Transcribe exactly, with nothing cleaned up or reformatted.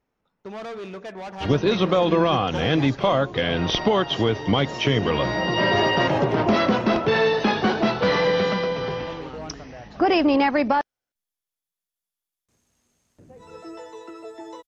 Tomorrow we'll look at what happened with Isabel Duran, Andy Park, and sports with Mike Chamberlain. Good evening, everybody.